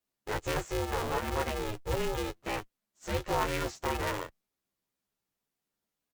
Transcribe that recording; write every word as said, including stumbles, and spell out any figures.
夏休みが終わるまでに海に行って、スイカ割りをしたいな。